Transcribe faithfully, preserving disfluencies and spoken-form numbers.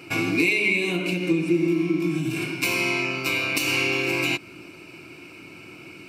Veia que é por vir